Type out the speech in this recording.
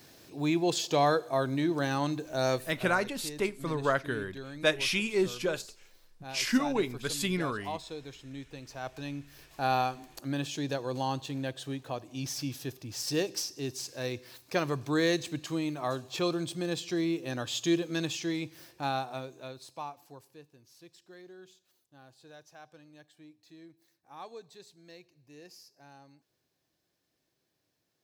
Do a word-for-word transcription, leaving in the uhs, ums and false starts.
We will start our new round of... And can uh, I just state for the record that she is just uh, chewing the scenery. Also, there's some new things happening. Uh, a ministry that we're launching next week called E C fifty-six. It's a kind of a bridge between our children's ministry and our student ministry, uh, a, a spot for fifth and sixth graders. Uh, so that's happening next week too. I would just make this... Um,